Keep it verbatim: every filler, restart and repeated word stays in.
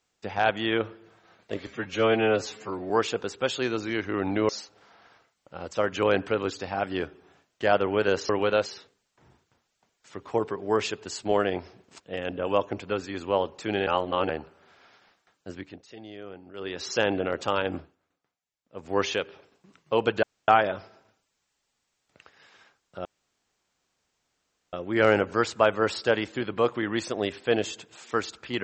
to have you. Thank you for joining us for worship, especially those of you who are new. Uh, it's our joy and privilege to have you gather with us or with us for corporate worship this morning. And uh, welcome to those of you as well tuning in online as we continue and really ascend in our time of worship. Obadiah. Uh, uh, we are in a verse-by-verse study through the book. We recently finished First Peter.